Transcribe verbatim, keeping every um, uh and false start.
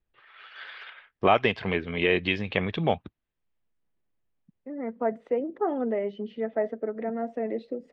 Lá dentro mesmo. E aí dizem que é muito bom. É, pode ser então, né? A gente já faz a programação e deixa tudo